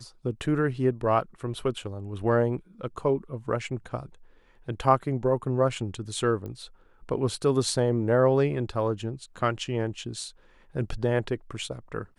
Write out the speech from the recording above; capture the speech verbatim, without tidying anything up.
The tutor he had brought from Switzerland was wearing a coat of Russian cut and talking broken Russian to the servants, but was still the same narrowly intelligent, conscientious, and pedantic preceptor.